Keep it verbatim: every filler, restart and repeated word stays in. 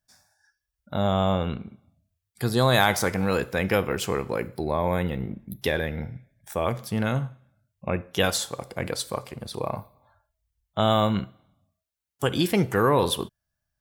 Um, because the only acts I can really think of are sort of like blowing and getting fucked, you know? Or I guess fuck, I guess fucking as well. Um, but even girls would